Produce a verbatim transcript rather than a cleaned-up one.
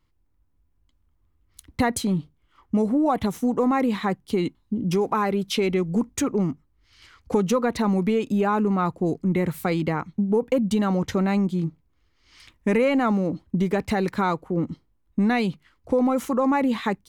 Tati, mo huwata fuu ɗo mari hakke joɓaari ceede guttuɗum ko jogata mo be iyaalu maako nder fayda, bo ɓeddina mo to nangi, reena mo diga talkaaku. Nayi, ko moy fuu ɗo mari hakke